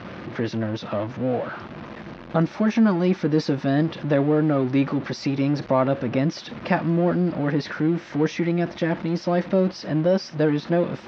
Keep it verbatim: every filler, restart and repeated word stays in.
prisoners of war. Unfortunately for this event, there were no legal proceedings brought up against Captain Morton or his crew for shooting at the Japanese lifeboats, and thus there is no